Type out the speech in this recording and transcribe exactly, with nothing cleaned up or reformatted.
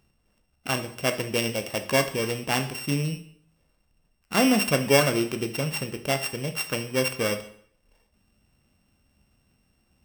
and Captain Benedict had got here in time to see me. I must have gone away to the junction to catch the next train westward.